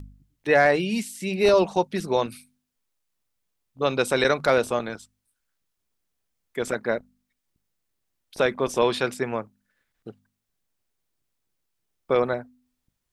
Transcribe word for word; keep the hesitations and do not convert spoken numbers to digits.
De ahí sigue All Hope Is Gone, donde salieron cabezones que sacar. Psychosocial, Simón. Fue una,